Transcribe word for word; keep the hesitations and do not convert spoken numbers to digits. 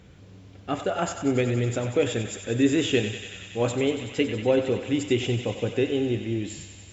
After asking Benjamin some questions, a decision was made to take the boy to a police station for further interviews.